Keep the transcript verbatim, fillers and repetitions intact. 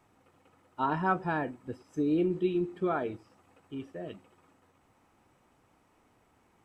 "I have had the same dream twice," he said.